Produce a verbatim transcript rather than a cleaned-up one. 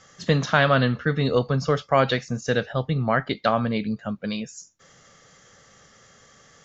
spend time on improving open source projects instead of helping market-dominating companies.